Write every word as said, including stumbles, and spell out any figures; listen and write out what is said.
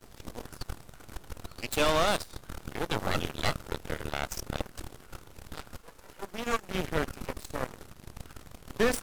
You tell us. You're the one who left with her last night. We don't need her to get started. This